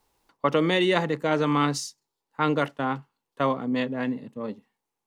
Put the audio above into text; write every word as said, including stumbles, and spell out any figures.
hoto meɗi yahde Casamance ha garta tawa a meɗani etoje.